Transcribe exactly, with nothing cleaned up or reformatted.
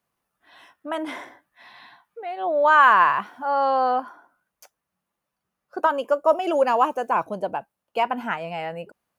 มัน ไม่รู้อะ เออ คือตอนนี้ก็ ก็ไม่รู้นะว่า จะ จากคุณจะแบบแก้ปัญหายังไง อันนี้